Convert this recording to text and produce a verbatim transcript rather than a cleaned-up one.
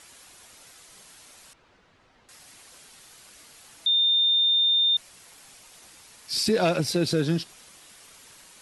Se a, se, se a gente